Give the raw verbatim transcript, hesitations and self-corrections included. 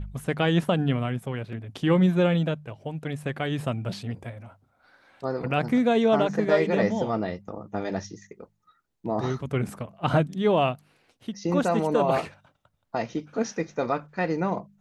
世界遺産にもなりそうやし、みたいな。清水寺にだって本当に世界遺産だし、みたいな。まあでも、なん落か外はさん世落外で帯ぐらい住まも、ないとダメらしいですけど。まどういうこあ、とですか？あ、要は、引っ新参越してきたばっ者は、か。はい、引っ越してきたばっかりの